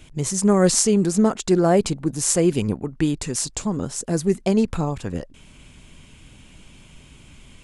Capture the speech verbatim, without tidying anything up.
Missus Norris seemed as much delighted with the saving it would be to Sir Thomas as with any part of it.